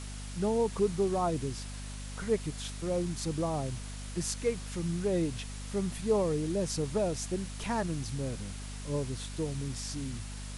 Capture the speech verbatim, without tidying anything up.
Nor could the riders, crickets thrown sublime, escape from rage, from fury less averse than cannons murder o'er the stormy sea.